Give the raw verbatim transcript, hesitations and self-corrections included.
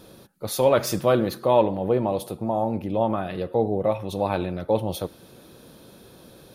Kas sa oleksid valmis kaaluma võimalust, et Maa ongi lame ja kogu rahvusvaheline kosmose